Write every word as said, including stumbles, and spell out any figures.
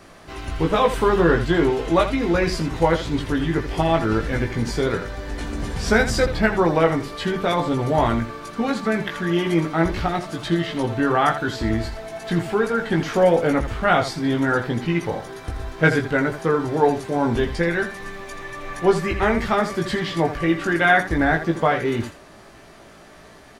Without further ado, let me lay some questions for you to ponder and to consider. Since September eleventh, two thousand one, who has been creating unconstitutional bureaucracies to further control and oppress the American people? Has it been a third world foreign dictator? Was the unconstitutional Patriot Act enacted by a